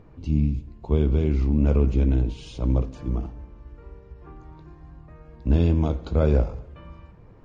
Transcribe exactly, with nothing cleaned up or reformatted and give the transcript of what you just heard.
Ti koje vežu nerođene sa mrtvima. Nema kraja